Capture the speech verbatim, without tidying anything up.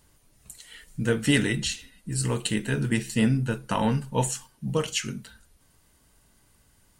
The village is located within the Town of Birchwood.